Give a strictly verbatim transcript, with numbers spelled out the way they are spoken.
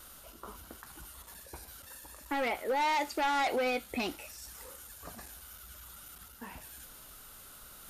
Alright, let's try it with pink.